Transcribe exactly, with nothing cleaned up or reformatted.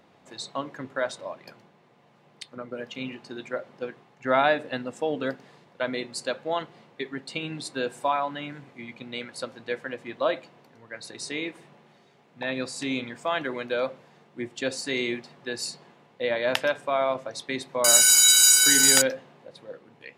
this uncompressed audio. And I'm going to change it to the, dri the drive and the folder that I made in step one. It retains the file name. You can name it something different if you'd like. And we're going to say save. Now you'll see in your Finder window, we've just saved this A I F F file. If I spacebar, preview it, that's where it would be.